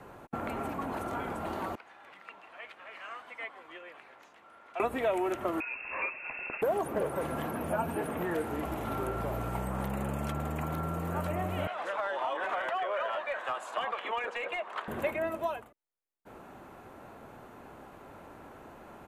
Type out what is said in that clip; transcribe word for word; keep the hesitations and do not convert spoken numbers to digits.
I don't think I would have ever. Not just here, dude. You're hard. You're hard. Do it. Michael, you want to take it? Take it in the blood.